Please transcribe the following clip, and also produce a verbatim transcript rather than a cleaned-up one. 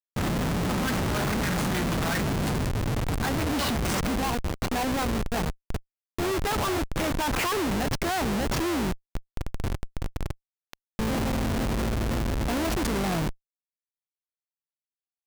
I think we should do that. No one will. We don't want to take our time. Let's go. Let's move. I wasn't alone.